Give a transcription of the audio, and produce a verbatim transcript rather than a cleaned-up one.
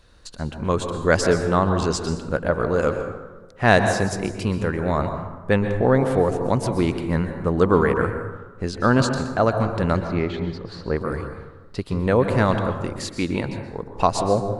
and most aggressive non-resistant that ever lived, had, since eighteen thirty-one, been pouring forth once a week in The Liberator, his earnest and eloquent denunciations of slavery, taking no account of the expedient or the possible